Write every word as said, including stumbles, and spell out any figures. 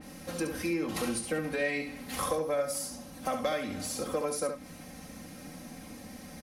but it's termed a chovas habayis, a chovas